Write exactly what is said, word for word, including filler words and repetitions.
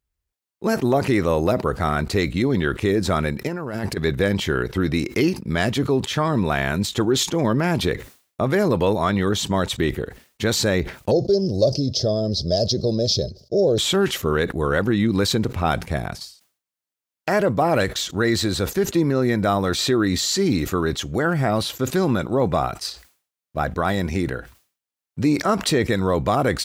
Let Lucky the Leprechaun take you and your kids on an interactive adventure through the eight magical charm lands to restore magic. Available on your smart speaker. Just say, "Open Lucky Charms Magical Mission," or search for it wherever you listen to podcasts. Adibotics raises a fifty million dollars Series C for its warehouse fulfillment robots. By Brian Heater. The uptick in robotics